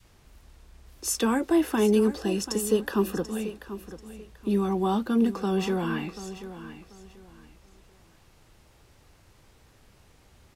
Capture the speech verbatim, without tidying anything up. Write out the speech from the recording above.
Start by finding a place to sit comfortably. You are welcome to close your eyes.